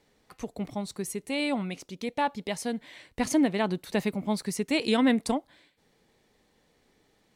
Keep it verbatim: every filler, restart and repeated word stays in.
pour comprendre ce que c'était, on m'expliquait pas, puis personne personne n'avait l'air de tout à fait comprendre ce que c'était, et en même temps,